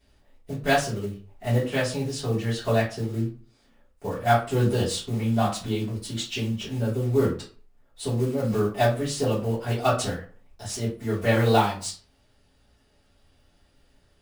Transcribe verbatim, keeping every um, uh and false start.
impressively and addressing the soldiers collectively. For after this we may not be able to exchange another word. So remember every syllable I utter, as if your very lives